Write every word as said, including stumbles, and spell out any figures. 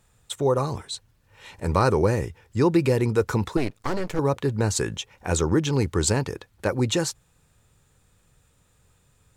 It's four dollars. And by the way, you'll be getting the complete uninterrupted message as originally presented that we just